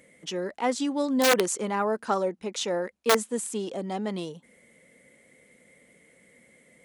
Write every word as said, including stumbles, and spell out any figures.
As you will notice in our colored picture, is the sea anemone.